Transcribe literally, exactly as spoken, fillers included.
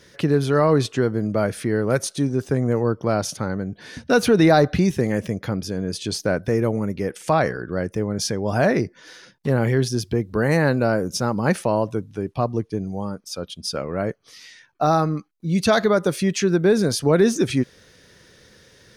Executives are always driven by fear. Let's do the thing that worked last time. And that's where the I P thing, I think, comes in, is just that they don't want to get fired, right? They want to say, well, hey, you know, here's this big brand. Uh, it's not my fault that the public didn't want such and so, right? Um, you talk about the future of the business. What is the future?